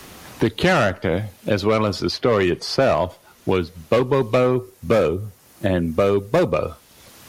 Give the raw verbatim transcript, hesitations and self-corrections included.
The character, as well as the story itself, was Bo Bo Bo Bo and Bo Bobo.